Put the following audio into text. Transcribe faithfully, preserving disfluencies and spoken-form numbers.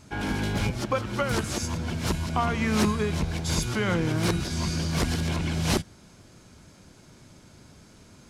But first, are you experienced?